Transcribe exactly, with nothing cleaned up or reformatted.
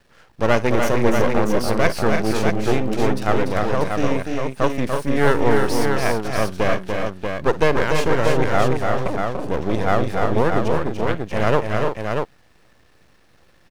But I think it's something that on the spectrum we should lean towards having a healthy, healthy fear or respect of debt. But then Asher and I, we have, what we have, mortgage, and I don't, I don't, and I don't.